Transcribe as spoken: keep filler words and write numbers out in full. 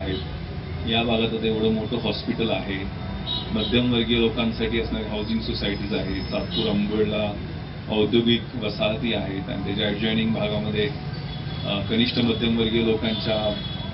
या भागात आता एवढं मोठं हॉस्पिटल आहे, मध्यमवर्गीय लोकांसाठी असणारे हाऊसिंग सोसायटीज आहेत, सातपूर अंबोळला औद्योगिक वसाहती आहेत आणि त्याच्या ॲडजॉइनिंग भागामध्ये कनिष्ठ मध्यमवर्गीय लोकांच्या